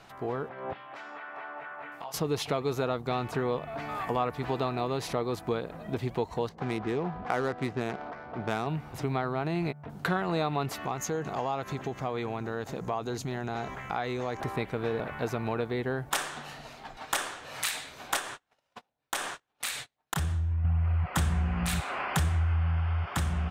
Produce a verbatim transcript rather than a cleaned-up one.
sport. Also the struggles that I've gone through, a lot of people don't know those struggles, but the people close to me do. I represent them through my running. Currently I'm unsponsored. A lot of people probably wonder if it bothers me or not. I like to think of it as a motivator.